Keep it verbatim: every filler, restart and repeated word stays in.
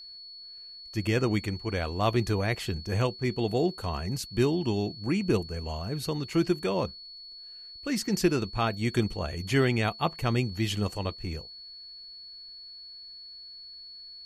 Together we can put our love into action to help people of all kinds build or rebuild their lives on the truth of God. Please consider the part you can play during our upcoming Visionathon appeal.